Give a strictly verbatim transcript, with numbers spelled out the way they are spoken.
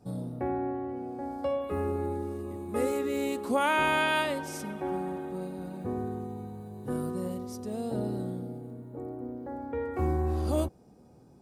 It may be quite simple, but now that it's done,